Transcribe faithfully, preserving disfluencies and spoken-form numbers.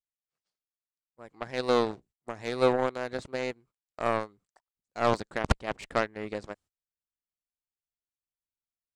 Like my Halo, my Halo one I just made. Um, that was a crappy capture card. I know you guys might